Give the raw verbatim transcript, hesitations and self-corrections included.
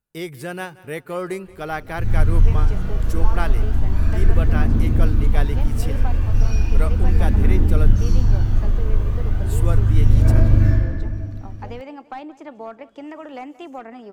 एकजना रेकर्डिङ कलाकारका रूपमा, चोपडाले तिनवटा एकल निकालेकी छिन् र उनका धेरै चलचित्र स्वर दिएकी छन्. అదేవిధంగా పైన ఇచ్చిన బోర్డర్ కింద కూడా లెంతీ బోర్డర్